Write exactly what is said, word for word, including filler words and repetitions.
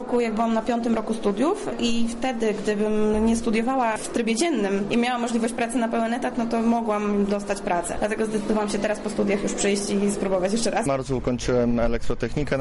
Jak byłam na piątym roku studiów i wtedy, gdybym nie studiowała w trybie dziennym i miała możliwość pracy na pełen etat, no to mogłam dostać pracę. Dlatego zdecydowałam się teraz po studiach już przyjść i spróbować jeszcze raz. W marcu ukończyłem elektrotechnikę.